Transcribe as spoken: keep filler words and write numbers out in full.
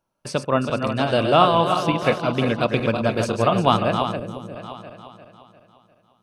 பேச போறோம்னு பார்த்தீங்கன்னா the law of secret அப்படிங்கிற டாபிக் பத்தி தான் பேச போறோம். வாங்க